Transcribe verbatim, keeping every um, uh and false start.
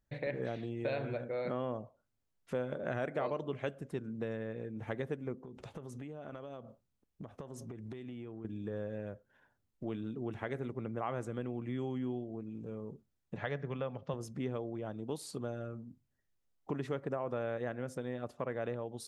يعني فاهمك اه اه. آه. فهرجع اه برضو لحتة ال- الحاجات اللي كنت بتحتفظ بيها انا بقى. بحتفظ بالبيلي وال وال والحاجات اللي كنا بنلعبها زمان واليويو والحاجات دي كلها محتفظ بيها. ويعني بص، ما كل شويه كده اقعد يعني مثلا ايه اتفرج عليها وابص